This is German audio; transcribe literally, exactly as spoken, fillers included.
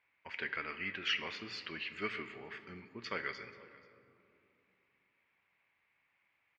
Auf der Galerie des Schlosses durch Würfelwurf im Uhrzeigersinn.